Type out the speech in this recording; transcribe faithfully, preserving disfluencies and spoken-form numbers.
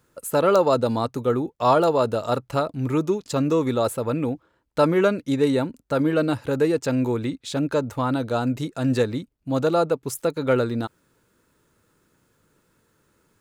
ಸರಳವಾದ ಮಾತುಗಳು, ಆಳವಾದ ಅರ್ಥ, ಮೃದು ಛಂದೋವಿಲಾಸವನ್ನು ತಮಿಳನ್ ಇದೆಯಂ ತಮಿಳನ ಹೃದಯ ಚಂಗೋಲಿ ಶಂಖಧ್ವಾನ ಗಾಂಧಿ ಅಂಜಲಿ ಮೊದಲಾದ ಪುಸ್ತಕಗಳಲ್ಲಿನ